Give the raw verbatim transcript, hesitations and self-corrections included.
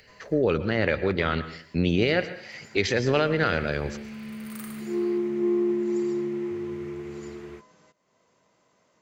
hol, merre, hogyan, miért, és ez valami nagyon-nagyon fontos.